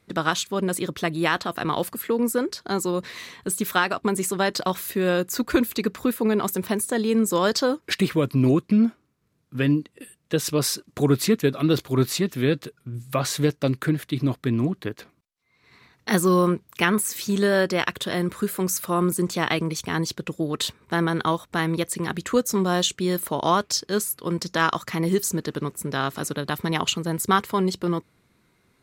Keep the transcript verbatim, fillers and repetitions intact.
überrascht wurden, dass ihre Plagiate auf einmal aufgeflogen sind. Also ist die Frage, ob man sich soweit auch für zukünftige Prüfungen aus dem Fenster lehnen sollte. Stichwort Noten. Wenn das, was produziert wird, anders produziert wird, was wird dann künftig noch benotet? Also ganz viele der aktuellen Prüfungsformen sind ja eigentlich gar nicht bedroht, weil man auch beim jetzigen Abitur zum Beispiel vor Ort ist und da auch keine Hilfsmittel benutzen darf. Also da darf man ja auch schon sein Smartphone nicht benutzen.